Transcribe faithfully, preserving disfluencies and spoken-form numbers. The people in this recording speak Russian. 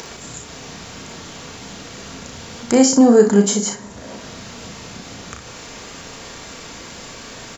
песню выключить